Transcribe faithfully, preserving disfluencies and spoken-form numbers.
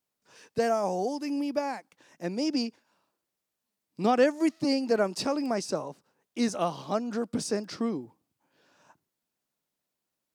that are holding me back. And maybe not everything that I'm telling myself is one hundred percent true.